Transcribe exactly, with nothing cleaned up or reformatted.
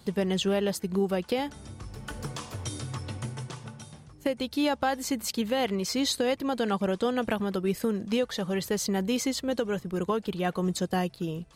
Τη Βενεζουέλα στην Κούβα και θετική απάντηση της κυβέρνησης στο αίτημα των αγροτών να πραγματοποιηθούν δύο ξεχωριστές συναντήσεις με τον Πρωθυπουργό Κυριάκο Μητσοτάκη.